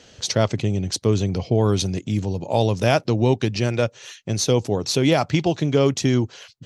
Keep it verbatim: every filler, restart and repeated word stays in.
trafficking and exposing the horrors and the evil of all of that, the woke agenda and so forth. So yeah, people can go to